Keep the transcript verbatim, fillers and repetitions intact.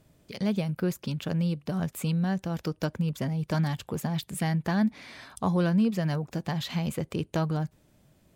Legyen közkincs a népdal címmel tartottak népzenei tanácskozást Zentán, ahol a népzeneoktatás helyzetét taglalták.